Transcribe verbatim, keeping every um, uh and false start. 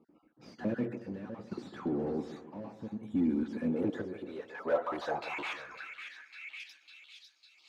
Static analysis tools often use an intermediate representation.